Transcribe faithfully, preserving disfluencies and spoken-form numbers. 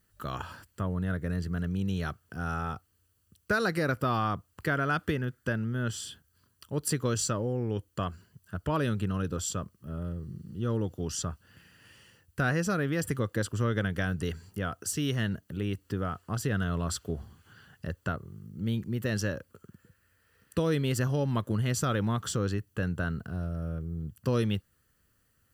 Tauon jälkeen ensimmäinen mini ja ää, tällä kertaa käydään läpi nytten myös otsikoissa ollutta. Paljonkin oli tuossa joulukuussa tämä Hesarin viestikoekeskus oikeudenkäynti ja siihen liittyvä asianajolasku, että mi- miten se toimii se homma, kun Hesari maksoi sitten tämän ää, toimittajan